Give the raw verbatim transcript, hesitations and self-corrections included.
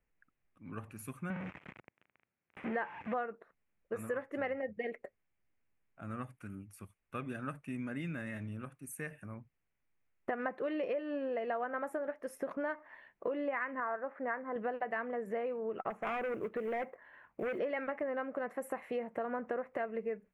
رحت السخنة. لا برضو. انا بس رحت رحت مارينا الدلتا. انا رحت السخنة. طب يعني رحت مارينا، يعني رحت الساحل اهو. طب ما تقولي ايه ال- لو انا مثلا رحت السخنة، قولي عنها، عرفني عنها، البلد عاملة ازاي والاسعار والاوتيلات وايه الاماكن اللي انا ممكن اتفسح فيها طالما انت رحت قبل كده.